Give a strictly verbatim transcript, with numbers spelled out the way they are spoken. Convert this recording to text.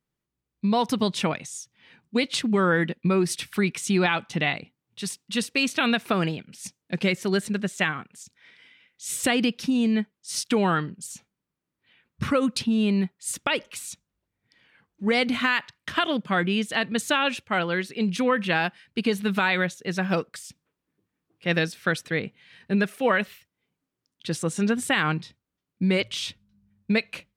Multiple choice. Which word most freaks you out today? Just, just based on the phonemes. Okay, so listen to the sounds. Cytokine storms. Protein spikes. Red hat cuddle parties at massage parlors in Georgia because the virus is a hoax. Okay, those first three. And the fourth, just listen to the sound. Mitch McConnell.